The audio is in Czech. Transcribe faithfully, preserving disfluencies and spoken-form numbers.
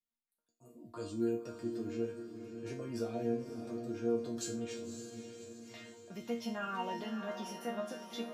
ukazuje taky to, že, že mají zájem, protože o tom přemýšlím. Vy teď na leden dva tisíce dvacet tři